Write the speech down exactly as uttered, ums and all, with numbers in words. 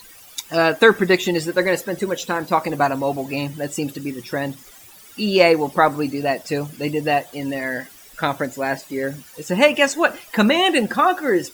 Uh, third prediction is that they're going to spend too much time talking about a mobile game. That seems to be the trend. E A will probably do that too. They did that in their conference last year. They said, hey, guess what? Command and Conquer is